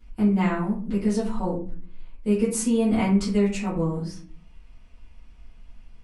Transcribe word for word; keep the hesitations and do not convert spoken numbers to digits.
And now, because of hope, they could see an end to their troubles.